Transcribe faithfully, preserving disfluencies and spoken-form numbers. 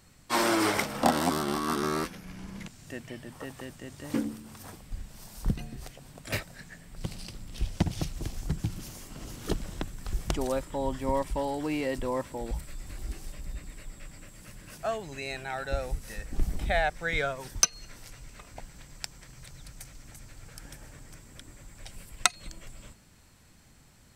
Joyful, joyful, we adoreful. Oh, Leonardo DiCaprio.